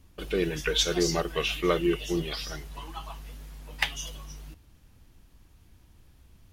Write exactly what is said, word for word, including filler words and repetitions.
Por parte del empresario Marcos Flavio Cunha Franco.